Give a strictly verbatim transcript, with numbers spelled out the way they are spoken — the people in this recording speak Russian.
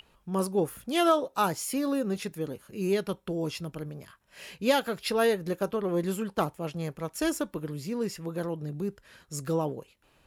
Мозгов не дал, а силы на четверых. И это точно про меня. Я, как человек, для которого результат важнее процесса, погрузилась в огородный быт с головой.